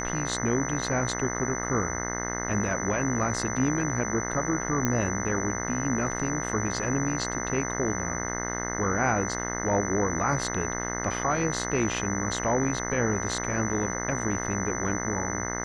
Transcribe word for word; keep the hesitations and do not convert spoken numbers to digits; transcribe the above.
peace no disaster could occur, and that when Lacedaemon had recovered her men there would be nothing for his enemies to take hold of, whereas, while war lasted, the highest station must always bear the scandal of everything that went wrong.